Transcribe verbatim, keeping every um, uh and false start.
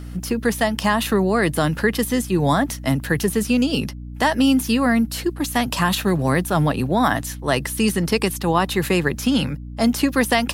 two percent cash rewards on purchases you want and purchases you need. That means you earn two percent cash rewards on what you want, like season tickets to watch your favorite team, and two percent